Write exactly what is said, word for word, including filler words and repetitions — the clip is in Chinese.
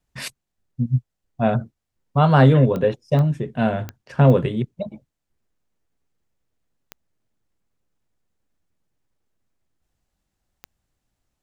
嗯，呃妈妈用我的香水，呃，穿我的衣服。